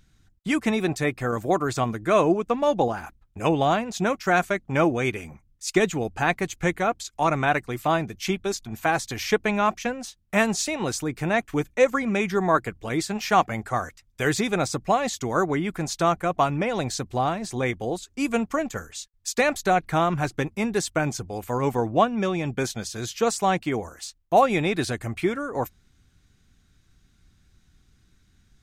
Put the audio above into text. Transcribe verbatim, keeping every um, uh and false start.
You can even take care of orders on the go with the mobile app. No lines, no traffic, no waiting. Schedule package pickups, automatically find the cheapest and fastest shipping options, and seamlessly connect with every major marketplace and shopping cart. There's even a supply store where you can stock up on mailing supplies, labels, even printers. Stamps dot com has been indispensable for over one million businesses just like yours. All you need is a computer or